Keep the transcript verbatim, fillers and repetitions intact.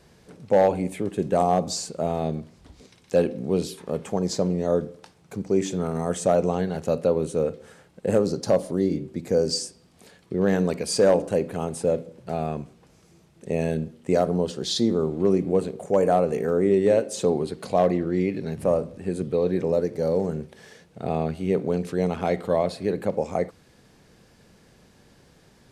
ball he threw to Dobbs um, that was a twenty-some yard completion on our sideline. I thought that was a that was a tough read because we ran like a sail type concept, um, and the outermost receiver really wasn't quite out of the area yet, so it was a cloudy read, and I thought his ability to let it go, and uh, he hit Winfrey on a high cross. He hit a couple high